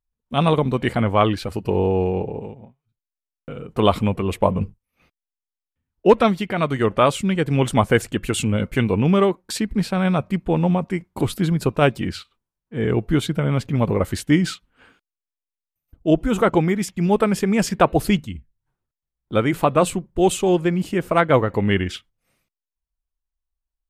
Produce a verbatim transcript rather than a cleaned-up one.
Ανάλογα με το τι είχαν βάλει σε αυτό το, το λαχνό, τέλος πάντων. Όταν βγήκαν να το γιορτάσουν, γιατί μόλις μαθαίθηκε ποιος είναι, ποιο είναι το νούμερο, ξύπνησαν ένα τύπο ονόματι Κωστής Μητσοτάκης, ε, ο οποίος ήταν ένας κινηματογραφιστής, ο οποίος ο Κακομοίρης κοιμόταν σε μια σιταποθήκη. Δηλαδή, φαντάσου πόσο δεν είχε φράγκα ο Κακομοίρης.